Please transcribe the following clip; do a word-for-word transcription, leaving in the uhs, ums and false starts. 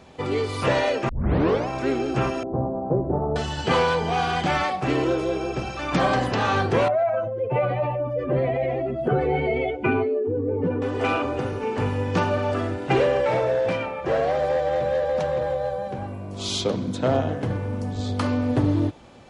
You say through. Know what I do, 'cause my world begins and ends with you. Yeah. Sometimes